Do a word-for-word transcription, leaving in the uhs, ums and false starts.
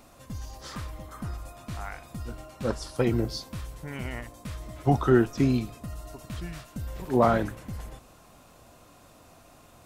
Alright. That's famous. Booker T. Booker T. Line.